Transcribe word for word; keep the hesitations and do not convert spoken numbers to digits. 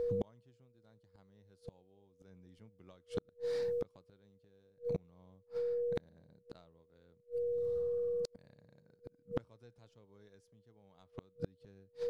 تو بانکشون دیدن که همه حساب و زندگیشون بلاک شده به خاطر اینکه اونا در واقع به خاطر تشابه اسمی که با اون افرادی که